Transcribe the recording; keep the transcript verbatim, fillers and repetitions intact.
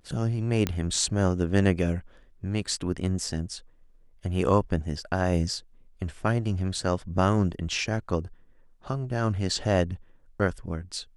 So he made him smell the vinegar mixed with incense, and he opened his eyes, and finding himself bound and shackled, hung down his head earthwards.